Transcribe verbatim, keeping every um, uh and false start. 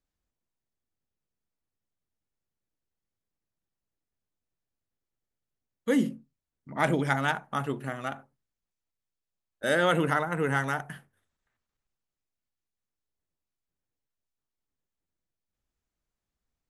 เฮ้ยมาถูกทางละมาถูกทางละเออมาถูกทางละมาถูกทางละ